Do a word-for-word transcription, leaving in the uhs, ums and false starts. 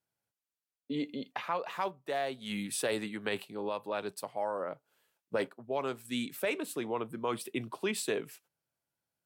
how how dare you say that you're making a love letter to horror? Like one of the, famously one of the most inclusive